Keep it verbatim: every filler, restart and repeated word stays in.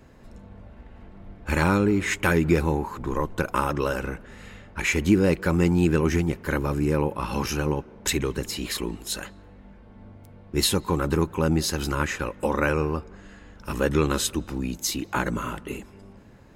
Hráli Steigehoch du Roter Adler a šedivé kamení vyloženě krvavělo a hořelo při dotecích slunce. Vysoko nad roklemi se vznášel orel a vedl nastupující armády.